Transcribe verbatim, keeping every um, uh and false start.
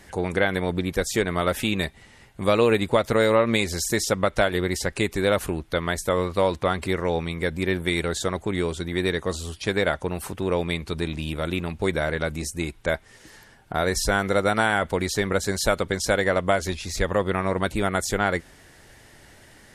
con grande mobilitazione, ma alla fine valore di quattro euro al mese, stessa battaglia per i sacchetti della frutta, ma è stato tolto anche il roaming, a dire il vero, e sono curioso di vedere cosa succederà con un futuro aumento dell'I V A. Lì non puoi dare la disdetta. Alessandra da Napoli: sembra sensato pensare che alla base ci sia proprio una normativa nazionale.